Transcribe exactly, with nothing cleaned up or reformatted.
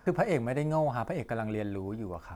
คือพระเอกไม่ได้โง่ฮะพระเอกกำลังเรียนรู้อยู่อะครับ